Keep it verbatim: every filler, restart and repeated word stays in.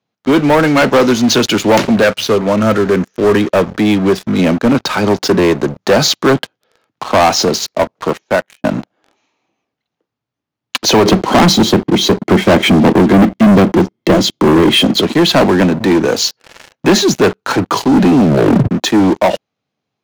Good morning, my brothers and sisters. Welcome to episode one hundred forty of Be With Me. I'm going to title today, The Desperate Process of Perfection. So it's a process of perfection, but we're going to end up with desperation. So here's how we're going to do this. This is the concluding to a